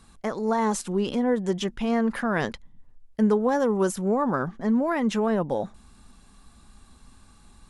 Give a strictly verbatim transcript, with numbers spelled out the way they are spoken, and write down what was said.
At last we entered the Japan Current, and the weather was warmer and more enjoyable.